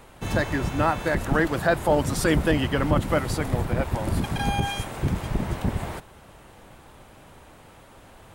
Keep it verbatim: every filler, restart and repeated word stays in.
Tech is not that great with headphones. The same thing, you get a much better signal with the headphones.